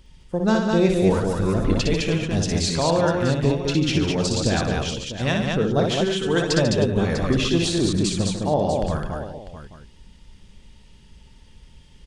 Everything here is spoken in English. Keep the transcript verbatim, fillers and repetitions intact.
From that day forth, her reputation as a scholar and a teacher was established, and her lectures were attended by appreciative students from all parts.